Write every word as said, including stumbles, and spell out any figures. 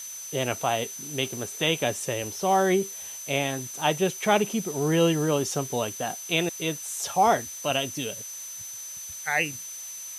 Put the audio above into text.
And if I make a mistake, I say I'm sorry. And I just try to keep it really, really simple like that. And it's hard, but I do it. I